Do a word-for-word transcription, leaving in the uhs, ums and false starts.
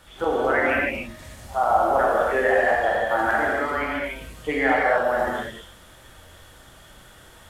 still learning uh, what I was good at at that time. I didn't really figure out that I wanted to